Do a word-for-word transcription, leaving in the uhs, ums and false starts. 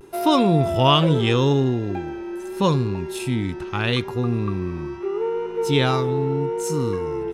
凤凰游，凤去台空，将自